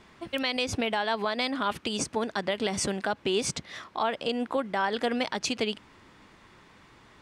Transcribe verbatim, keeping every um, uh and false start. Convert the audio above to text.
फिर मैंने इसमें डाला one and half tea spoon अदरक लहसुन का पेस्ट और इनको डालकर मैं अच्छी तरीके